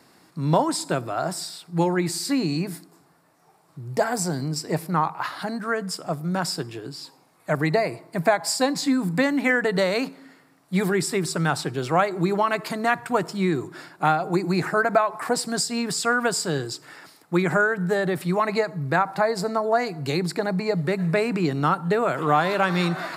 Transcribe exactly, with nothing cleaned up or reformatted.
most of us will receive dozens, if not hundreds of messages every day. In fact, since you've been here today, you've received some messages, right? We want to connect with you. Uh, we, we heard about Christmas Eve services. We heard that if you want to get baptized in the lake, Gabe's going to be a big baby and not do it, right? I mean,